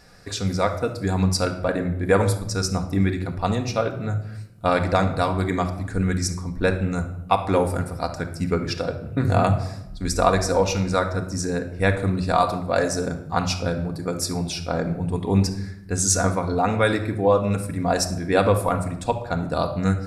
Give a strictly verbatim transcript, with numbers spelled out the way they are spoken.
Wie schon gesagt hat, wir haben uns halt bei dem Bewerbungsprozess, nachdem wir die Kampagnen schalten, äh, Gedanken darüber gemacht, wie können wir diesen kompletten Ablauf einfach attraktiver gestalten. Mhm. Ja, so wie es der Alex ja auch schon gesagt hat, diese herkömmliche Art und Weise, Anschreiben, Motivationsschreiben und, und, und, das ist einfach langweilig geworden für die meisten Bewerber, vor allem für die Top-Kandidaten.